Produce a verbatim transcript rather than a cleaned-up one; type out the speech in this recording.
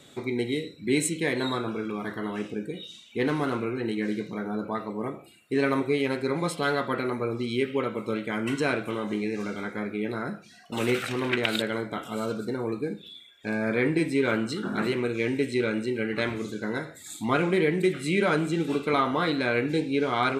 நமக்கு இன்றைக்கி பேசிக்காக என்னம்மா நம்பர்கள் வரக்கான வாய்ப்பு இருக்குது, என்னம்மா நம்பர்கள் இன்றைக்கி அடிக்க போகிறாங்க அதை பார்க்க போகிறோம். இதில் நமக்கு எனக்கு ரொம்ப ஸ்ட்ராங்காக பட்ட நம்பர் வந்து ஏ போர்டை பொறுத்த வரைக்கும் அஞ்சாக இருக்கணும் அப்படிங்கிறது என்னோடய கணக்காக இருக்குது. ஏன்னா நம்ம நேற்று சொன்ன முடியாது அந்த கணக்கு தான். அதாவது பார்த்திங்கன்னா உங்களுக்கு ரெண்டு ஜீரோ அஞ்சு அதே மாதிரி ரெண்டு ஜீரோ அஞ்சுன்னு ரெண்டு டைம் கொடுத்துருக்காங்க. மறுபடியும் ரெண்டு ஜீரோ அஞ்சுன்னு கொடுக்கலாமா இல்லை ரெண்டு ஜீரோ ஆறு